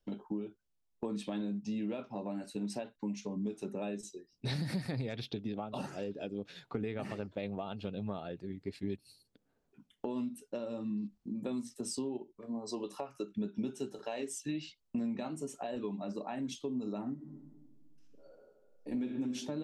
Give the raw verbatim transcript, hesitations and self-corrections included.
cool. Und ich meine, die Rapper waren ja zu dem Zeitpunkt schon Mitte dreißig. Ja, das stimmt, die waren schon alt. Also Kollege von Bang waren schon immer alt, irgendwie gefühlt. Und ähm, wenn man sich das so, wenn man so betrachtet, mit Mitte dreißig ein ganzes Album, also eine Stunde lang, äh, mit einem schnellen